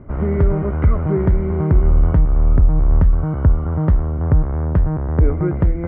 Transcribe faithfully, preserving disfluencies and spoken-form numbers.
Everything